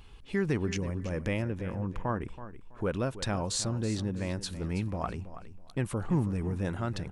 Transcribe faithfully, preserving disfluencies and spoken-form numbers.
Here they were joined by a band of their own party, who had left Taos some days in advance of the main body, and for whom they were then hunting.